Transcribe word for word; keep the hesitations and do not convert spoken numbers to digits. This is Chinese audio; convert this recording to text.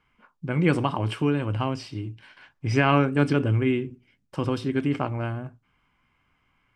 能力有什么好处呢？我很好奇。你是要用这个能力偷偷去一个地方啦，